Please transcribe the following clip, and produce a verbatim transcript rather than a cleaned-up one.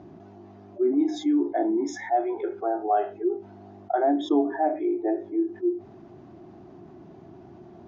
We miss you and miss having a friend like you, and I'm so happy that you too.